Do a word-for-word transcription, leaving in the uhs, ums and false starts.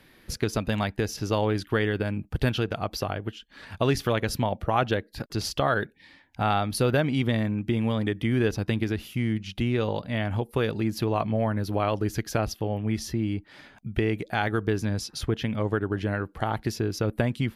risk of something like this is always greater than potentially the upside, which at least for like a small project to start. Um, so them even being willing to do this, I think, is a huge deal, and hopefully it leads to a lot more and is wildly successful. And we see big agribusiness switching over to regenerative practices. So thank you